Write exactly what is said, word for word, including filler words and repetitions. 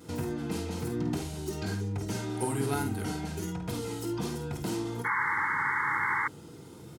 Oleander